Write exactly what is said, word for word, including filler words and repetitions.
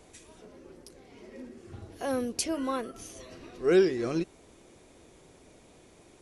Um, two months. Really? Only?